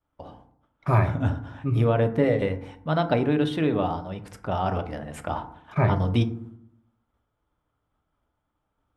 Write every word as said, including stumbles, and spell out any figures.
はい。う言わん。れて、まあなんかいろいろ種類はあのいくつかあるわけじゃないですか。はい。あの、D